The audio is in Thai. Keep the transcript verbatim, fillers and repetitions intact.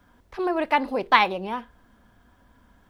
ทำไมบริการห่วยแตกอย่างเงี้ย